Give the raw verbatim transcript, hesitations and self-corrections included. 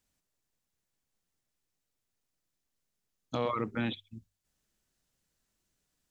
اه، ربنا يشفيك.